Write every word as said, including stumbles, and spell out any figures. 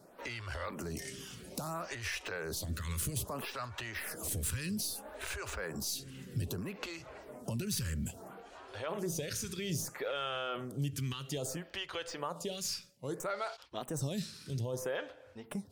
im Hörnli. Da ist der Sankt Galler Fußballstammtisch von Fans für Fans mit dem Niki und dem Sam. Hörnli sechsunddreißig äh, mit dem Matthias Hüppi. Grüezi Matthias. Hoi zusammen. Matthias, hoi. Und hoi Sam. Niki.